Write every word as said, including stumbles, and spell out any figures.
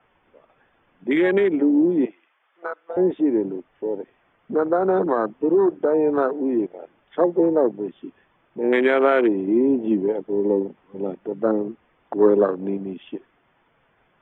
ဒီကနေ့လူဦးရေနှစ်သန်းရှိတယ်လို့ပြောတယ်နှစ်သန်းထဲမှာသူတို့တိုင်းရင်းသားဦးရေက၆သိန်းလောက်ပဲရှိတယ်နိုင်ငံသားတွေကြီးပဲအကုန်လုံးဟလာတသန်းခွဲလောက်နေနေရှိ